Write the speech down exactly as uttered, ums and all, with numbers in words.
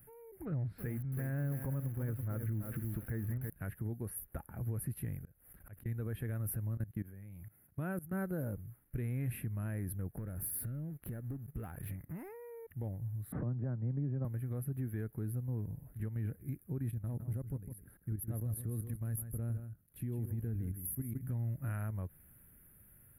Não sei, não. Como eu não conheço nada de Jujutsu Kaisen, acho que eu vou gostar, vou assistir ainda. Aqui ainda vai chegar na semana que vem. Mas nada preenche mais meu coração que a dublagem. Bom, os fãs de anime geralmente gostam de ver a coisa no idioma original no japonês. Eu estava ansioso demais pra te ouvir ali. Freegon. Ah, mas